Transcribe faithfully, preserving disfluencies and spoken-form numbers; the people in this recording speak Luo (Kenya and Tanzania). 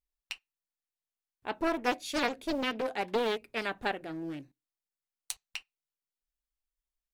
apar gachiel king'ado adek en apar gang'wen.